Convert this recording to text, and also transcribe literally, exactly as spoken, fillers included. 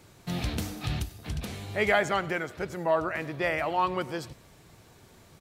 Hey guys, I'm Dennis Pitzenbarger, and today, along with this